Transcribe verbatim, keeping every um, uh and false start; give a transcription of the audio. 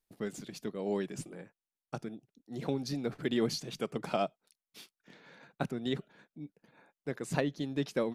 覚えする人が多いですね。あと、に日本人のふりをした人とか、あとに、んなんか最近できたお